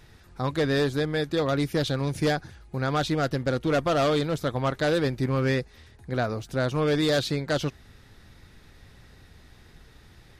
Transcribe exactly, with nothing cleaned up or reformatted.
aunque desde Meteo Galicia se anuncia una máxima temperatura para hoy en nuestra comarca de veintinueve grados. Tras nueve días sin casos